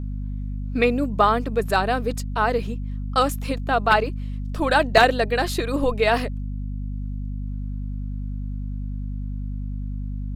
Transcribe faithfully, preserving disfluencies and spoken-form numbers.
ਮੈਨੂੰ ਬਾਂਡ ਬਾਜ਼ਾਰਾਂ ਵਿੱਚ ਆ ਰਹੀ ਅਸਥਿਰਤਾ ਬਾਰੇ ਥੋੜ੍ਹਾ ਡਰ ਲੱਗਣਾ ਸ਼ੁਰੂ ਹੋ ਗਿਆ ਹੈ।